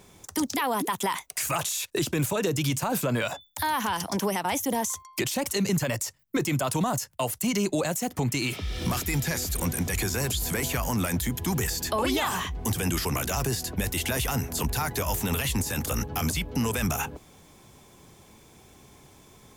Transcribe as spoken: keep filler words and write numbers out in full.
Du Dauerdattler. Quatsch, ich bin voll der Digitalflaneur. Aha, und woher weißt du das? Gecheckt im Internet. Mit dem Datomat auf d d o r z punkt d e. Mach den Test und entdecke selbst, welcher Online-Typ du bist. Oh ja! Und wenn du schon mal da bist, meld dich gleich an zum Tag der offenen Rechenzentren am siebten November.